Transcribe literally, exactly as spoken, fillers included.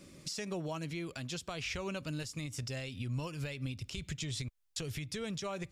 single one of you, and just by showing up and listening today, you motivate me to keep producing. So if you do enjoy the